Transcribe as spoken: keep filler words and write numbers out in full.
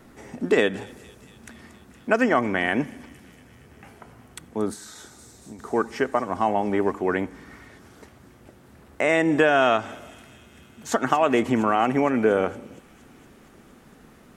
did. Another young man was in courtship. I don't know how long they were courting. And uh, a certain holiday came around. He wanted to